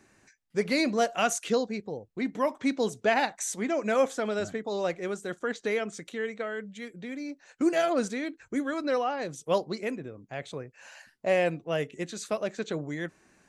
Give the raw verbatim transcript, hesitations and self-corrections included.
The game let us kill people. We broke people's backs. We don't know if some of those people, like, it was their first day on security guard ju- duty. Who knows, dude? We ruined their lives. Well, we ended them, actually. And, like, it just felt like such a weird